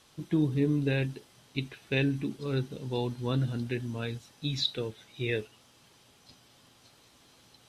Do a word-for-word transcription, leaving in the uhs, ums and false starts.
to him that it fell to earth about one hundred miles east of here.